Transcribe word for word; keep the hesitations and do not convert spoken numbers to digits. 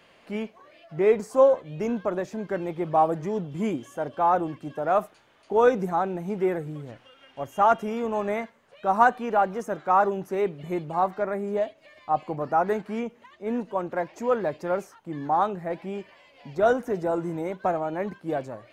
कि डेढ़ सौ दिन प्रदर्शन करने के बावजूद भी सरकार उनकी तरफ कोई ध्यान नहीं दे रही है और साथ ही उन्होंने कहा कि राज्य सरकार उनसे भेदभाव कर रही है। आपको बता दें कि इन कॉन्ट्रैक्चुअल लेक्चरर्स की मांग है कि जल्द से जल्द इन्हें परमानेंट किया जाए।